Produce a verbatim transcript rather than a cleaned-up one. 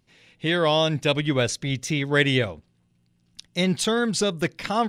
here on W S B T Radio. In terms of the conference,